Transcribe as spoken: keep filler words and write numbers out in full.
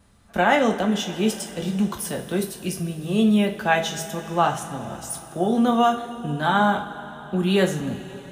правило там еще есть редукция, то есть изменение качества гласного с полного на урезанный.